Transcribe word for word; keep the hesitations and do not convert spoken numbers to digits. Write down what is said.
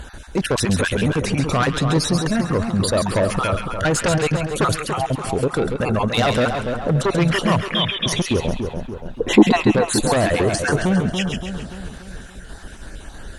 It was interesting that he tried to disentangle himself by standing first on one foot, then on the other, observing Schnock, his heel. She did not swear its companion.